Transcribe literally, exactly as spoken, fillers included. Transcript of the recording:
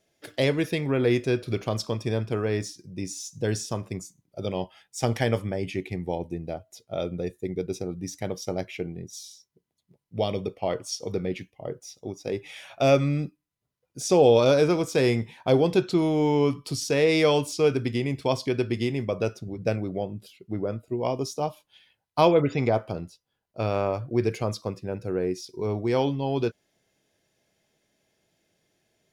everything related to the transcontinental race, this there's something, I don't know, some kind of magic involved in that. And I think that this, this kind of selection is one of the parts, of the magic parts, I would say. Um, so, uh, as I was saying, I wanted to to say also at the beginning, to ask you at the beginning, but that then we went, we went through other stuff, how everything happened uh, with the transcontinental race. Uh, we all know that